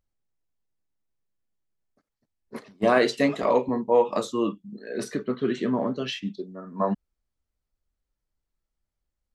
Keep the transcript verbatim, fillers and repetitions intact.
Ja, ich denke auch, man braucht, also es gibt natürlich immer Unterschiede. Ne? Man